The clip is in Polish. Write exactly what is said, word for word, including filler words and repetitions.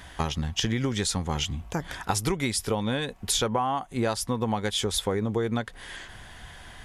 ważne, czyli ludzie są ważni. Tak. A z drugiej strony trzeba jasno domagać się o swoje, no bo jednak